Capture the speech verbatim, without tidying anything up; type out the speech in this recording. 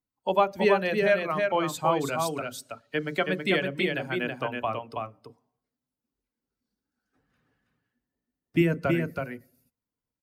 ovat vieneet Herran pois haudasta, emmekä me tiedä, minne hänet on pantu. Pietari, Pietari